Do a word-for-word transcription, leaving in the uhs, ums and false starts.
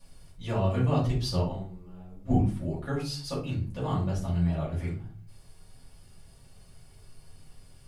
Jag vill bara tipsa om Wolfwalkers som inte vann bästa animerade film.